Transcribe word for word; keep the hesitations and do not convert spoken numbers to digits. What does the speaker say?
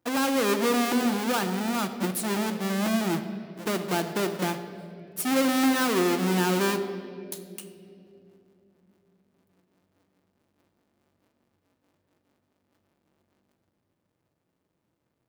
aláwọ̀ ewé mímu wà nínú àpótí onígun mímu dọ́gbadọ́gba tí ó ní àwọ̀ omi aró.